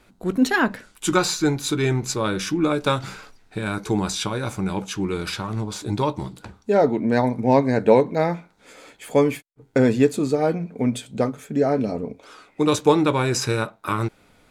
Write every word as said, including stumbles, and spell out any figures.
Guten Tag. Zu Gast sind zudem zwei Schulleiter, Herr Thomas Scheier von der Hauptschule Scharnhorst in Dortmund. Ja, guten Morgen, Herr Dolkner. Ich freue mich, hier zu sein und danke für die Einladung. Und aus Bonn dabei ist Herr Arndt.